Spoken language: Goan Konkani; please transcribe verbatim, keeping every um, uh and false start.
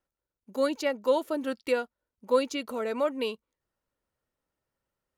गोंयचें गोफ नृत्य, गोंयची घोडेमोडणी